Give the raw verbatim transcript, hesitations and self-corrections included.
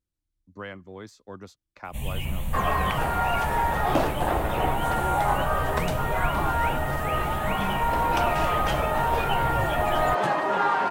brand voice or just capitalizing on